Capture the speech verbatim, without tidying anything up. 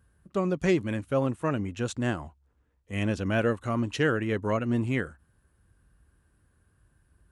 on the pavement and fell in front of me just now, and as a matter of common charity, I brought him in here.